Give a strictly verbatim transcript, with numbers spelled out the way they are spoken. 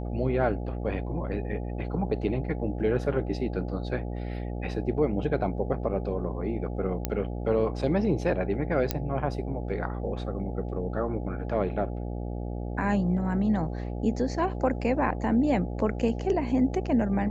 muy altos, pues es como, es, es como que tienen que cumplir ese requisito. Entonces, ese tipo de música tampoco es para todos los oídos, pero, pero, pero séme sincera, dime que a veces no es así como pegajosa, como que provoca como ponerte a bailar. Ay, no, a mí no. ¿Y tú sabes por qué va? También, porque es que la gente que normalmente